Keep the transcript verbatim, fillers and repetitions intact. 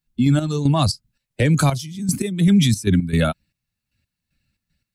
İnanılmaz. Hem karşı cinslerim hem cinslerimde ya.